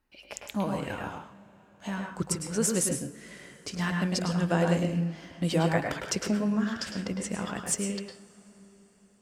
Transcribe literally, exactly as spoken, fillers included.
Oh ja. Ja, gut, sie muss es wissen. Tina hat nämlich auch eine Weile in New York ein Praktikum gemacht, von dem sie auch erzählt.